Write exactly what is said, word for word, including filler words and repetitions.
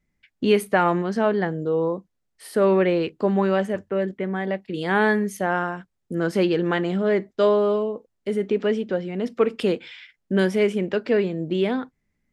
y estábamos hablando sobre cómo iba a ser todo el tema de la crianza, no sé, y el manejo de todo ese tipo de situaciones, porque, no sé, siento que hoy en día